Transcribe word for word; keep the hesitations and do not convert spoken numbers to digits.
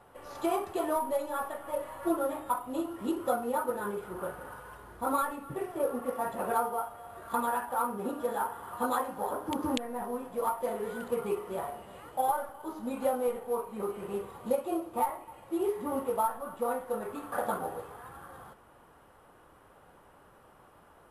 State के लोग नहीं आ सकते, उन्होंने अपनी भी कमियां बनानी शुरू कर दी। हमारी फिर से उनके साथ झगड़ा हुआ, हमारा काम नहीं चला, हमारी बहुत टूटू में हुई जो आप टेलीविजन पे देखते आए और उस मीडिया में रिपोर्ट भी होती गई। लेकिन खैर तीस जून के बाद वो जॉइंट कमेटी खत्म हो गई।